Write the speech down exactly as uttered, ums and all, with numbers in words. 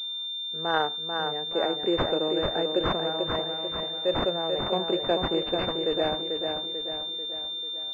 má, má nejaké aj priestorové, aj personálne, personálne komplikácie, čo som teda